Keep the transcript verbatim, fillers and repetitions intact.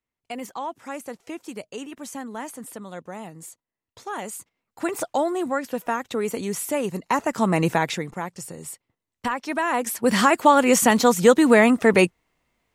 And is all priced at fifty to eighty percent less than similar brands. Plus, Quince only works with factories that use safe and ethical manufacturing practices. Pack your bags with high-quality essentials you'll be wearing for vacation.